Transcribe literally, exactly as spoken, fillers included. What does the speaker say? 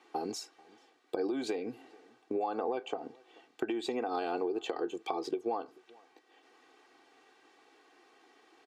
by losing one electron, producing an ion with a charge of positive one.